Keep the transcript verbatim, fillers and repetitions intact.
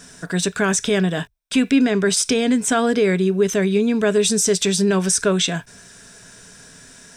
Workers across Canada. C U P E members stand in solidarity with our union brothers and sisters in Nova Scotia.